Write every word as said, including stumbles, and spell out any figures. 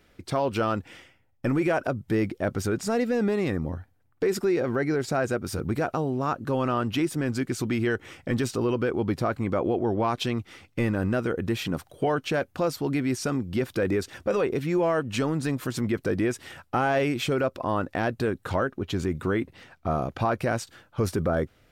Tall John, and we got a big episode. It's not even a mini anymore. Basically a regular size episode. We got a lot going on. Jason Mantzoukas will be here in just a little bit. We'll be talking about what we're watching in another edition of Quarchat. Plus, we'll give you some gift ideas. By the way, if you are jonesing for some gift ideas, I showed up on Add to Cart, which is a great uh, podcast hosted by